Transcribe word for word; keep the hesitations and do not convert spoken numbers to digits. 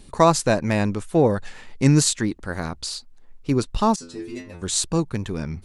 crossed that man before, in the street perhaps. He was positive he had never spoken to him.